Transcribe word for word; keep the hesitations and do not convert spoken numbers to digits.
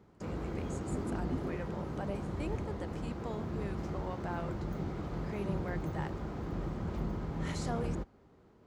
daily basis. It's unavoidable. But I think that the people who go about creating work that, shall we